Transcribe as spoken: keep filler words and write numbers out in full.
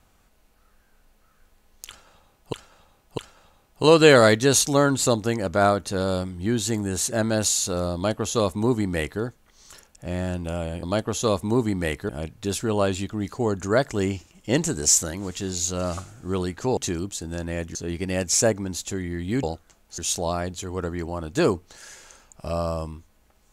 Hello there, I just learned something about um, using this M S uh, Microsoft Movie Maker. And uh, Microsoft Movie Maker, I just realized you can record directly into this thing, which is uh, really cool. Tubes, and then add your, so you can add segments to your YouTube, your slides, or whatever you want to do. Um,